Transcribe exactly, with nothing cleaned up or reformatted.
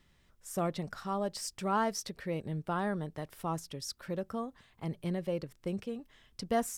Sargent College strives to create an environment that fosters critical and innovative thinking to best